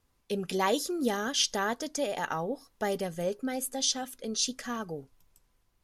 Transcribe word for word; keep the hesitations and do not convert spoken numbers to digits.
Im gleichen Jahr startete er auch bei der Weltmeisterschaft in Chicago.